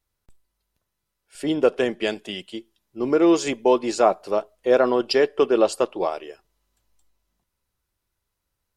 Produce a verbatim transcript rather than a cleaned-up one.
Fin da tempi antichi, numerosi bodhisattva erano oggetto della statuaria.